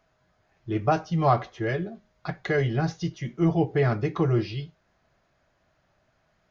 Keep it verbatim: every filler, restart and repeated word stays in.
Les bâtiments actuels accueillent l'Institut européen d'écologie.